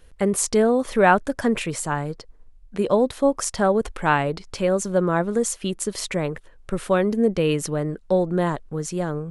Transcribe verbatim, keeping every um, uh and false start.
And still, throughout the countryside, the old folks tell with pride tales of the marvelous feats of strength performed in the days when Old Matt was young.